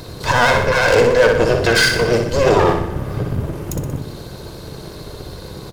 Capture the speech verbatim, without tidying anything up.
Partner in der britischen Regierung.